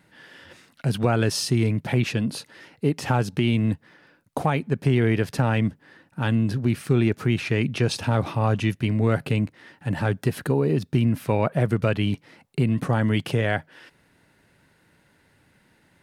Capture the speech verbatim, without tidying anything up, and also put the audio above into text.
as well as seeing patients. It has been quite the period of time, and we fully appreciate just how hard you've been working and how difficult it has been for everybody in primary care.